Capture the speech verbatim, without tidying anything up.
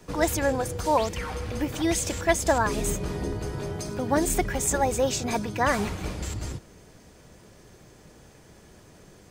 Glycerin was cold and refused to crystallize. But once the crystallization had begun,